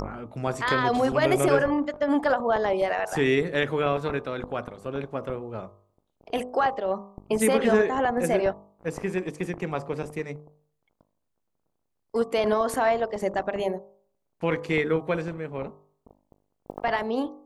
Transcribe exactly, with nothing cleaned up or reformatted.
Ah, como así que Ah, muchos muy bueno y controles. seguramente nunca lo he jugado en la vida, la verdad. Sí, he jugado sobre todo el cuatro, solo el cuatro he jugado. El cuatro, ¿en Sí, porque serio? ¿Me estás ese- hablando en ese- serio? es que, ese- es que es el que más cosas tiene. Usted no sabe lo que se está perdiendo. ¿Por qué? ¿Luego cuál es el mejor? Para mí,